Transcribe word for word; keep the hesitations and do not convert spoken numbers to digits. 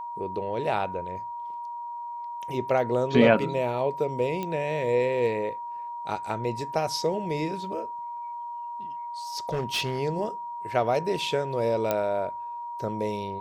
eu dou uma olhada, né? E para a glândula Sim, pineal também, né? É a, a meditação mesma, contínua, já vai deixando ela também